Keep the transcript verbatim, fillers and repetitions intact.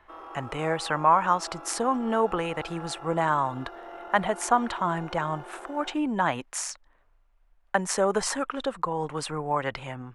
and there Sir Marhaus did so nobly that he was renowned, and had sometime down forty knights. And so the circlet of gold was rewarded him,